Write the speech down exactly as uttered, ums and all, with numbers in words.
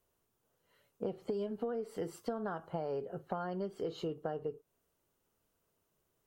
If the invoice is still not paid, a fine is issued by the